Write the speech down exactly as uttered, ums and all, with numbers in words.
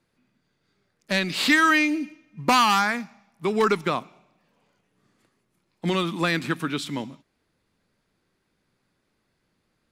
and hearing by the word of God. I'm going to land here for just a moment.